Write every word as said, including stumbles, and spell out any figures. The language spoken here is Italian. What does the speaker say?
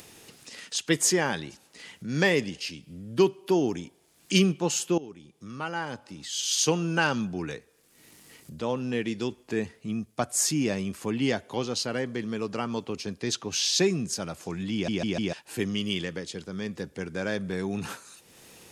Speziali, medici, dottori, impostori, malati, sonnambule, donne ridotte in pazzia, in follia. Cosa sarebbe il melodramma ottocentesco senza la follia femminile? Beh, certamente perderebbe un